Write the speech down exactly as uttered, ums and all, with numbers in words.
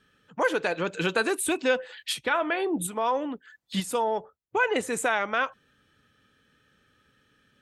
Moi, je vais te dire tout de suite, là, je suis quand même du monde qui sont pas nécessairement